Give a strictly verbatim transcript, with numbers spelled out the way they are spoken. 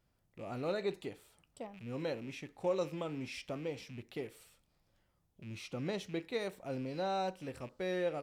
לא, אני לא נגד כיף. כן. אני אומר, מי שכל הזמן משתמש בכיף, הוא משתמש בכיף על מנת לחפר על